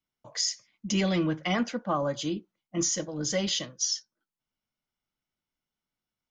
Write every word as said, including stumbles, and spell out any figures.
books dealing with anthropology and civilizations.